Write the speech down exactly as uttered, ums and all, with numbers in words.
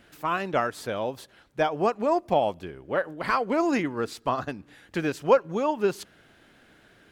find ourselves that what will Paul do? Where, how will he respond to this? What will this